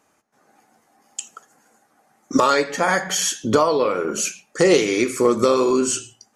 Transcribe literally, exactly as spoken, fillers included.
My tax dollars pay for those